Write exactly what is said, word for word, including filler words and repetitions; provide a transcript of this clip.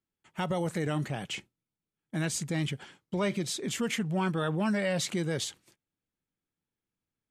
How about what they don't catch? And that's the danger. Blake, it's it's Richard Weinberg. I want to ask you this.